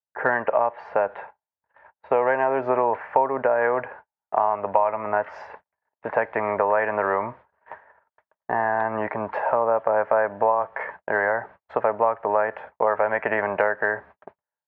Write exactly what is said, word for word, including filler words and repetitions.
current offset. So right now there's a little photodiode on the bottom, and that's detecting the light in the room. And you can tell that by if I block, there we are. So if I block the light, or if I make it even darker,